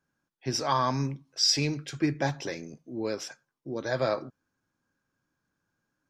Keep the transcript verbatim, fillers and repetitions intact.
His arm seemed to be battling with whatever